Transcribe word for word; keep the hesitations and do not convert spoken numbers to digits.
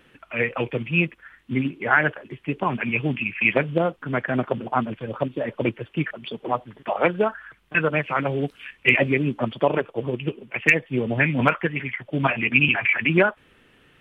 أو تمهيد لإعادة الاستيطان اليهودي في غزة كما كان قبل عام ألفين وخمسة، أي قبل تفكيك المستوطنات من قطاع غزة. هذا ما يسعى له اليمين، المتطرف، وهو جزء أساسي ومهم ومركزي في الحكومة اليمينية الحالية.